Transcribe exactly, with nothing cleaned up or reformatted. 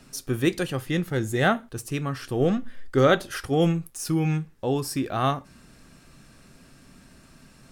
Es bewegt euch auf jeden Fall sehr, das Thema Strom. Gehört Strom zum O C R?